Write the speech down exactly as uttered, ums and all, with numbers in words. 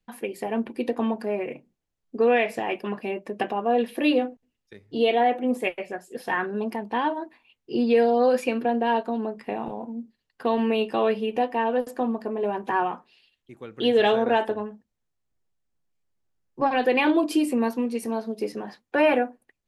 frisa, era un poquito como que gruesa y como que te tapaba del frío Sí. y era de princesas, o sea, a mí me encantaba y yo siempre andaba como que oh, con mi cobijita cada vez como que me levantaba ¿Y cuál y princesa duraba un eras rato tú? con... Bueno, tenía muchísimas, muchísimas, muchísimas, pero